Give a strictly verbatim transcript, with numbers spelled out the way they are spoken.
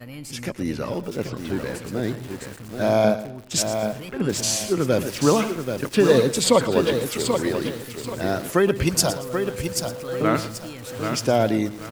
It's a couple of years old, but that's not too bad for me. Uh, just a bit of a sort of a thriller. It's a psychological thriller, really. Uh, Freida Pinto. Freida Pinto. No. He starred in